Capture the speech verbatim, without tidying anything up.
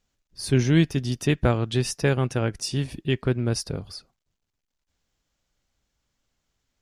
Ce jeu est édité par Jester Interactive et Codemasters.